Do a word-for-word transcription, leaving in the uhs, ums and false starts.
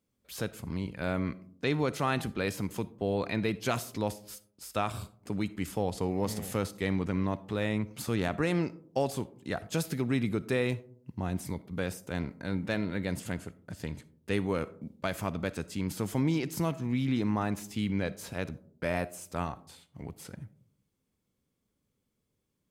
sad for me. Um, they were trying to play some football and they just lost Stach the week before. So it was mm. the first game with him not playing. So yeah, Bremen also, yeah, just a really good day. Mine's not the best. And, and then against Frankfurt, I think they were by far the better team. So for me, it's not really a Mainz team that's had a bad start, I would say.